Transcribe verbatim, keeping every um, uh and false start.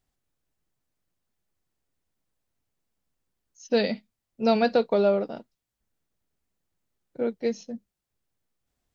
Sí, no me tocó la verdad. Creo que sí.